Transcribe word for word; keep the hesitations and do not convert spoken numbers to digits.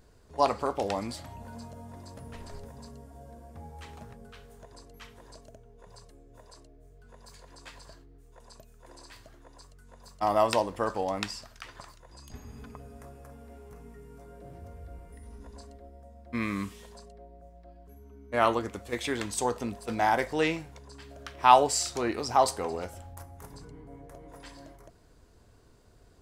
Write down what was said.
A lot of purple ones. Oh, that was all the purple ones. Hmm. Yeah, I'll look at the pictures and sort them thematically. House. What does house go with?